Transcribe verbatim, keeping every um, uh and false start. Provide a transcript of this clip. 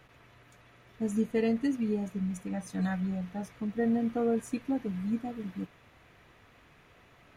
Las diferentes vías de investigación abiertas comprenden todo el ciclo de vida del virus.